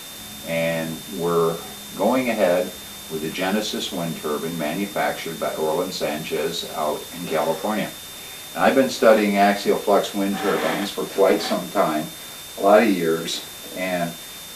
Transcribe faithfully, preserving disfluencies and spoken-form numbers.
And we're going ahead with the Genesis wind turbine manufactured by Orlin Sanchez out in California. And I've been studying axial flux wind turbines for quite some time, a lot of years, and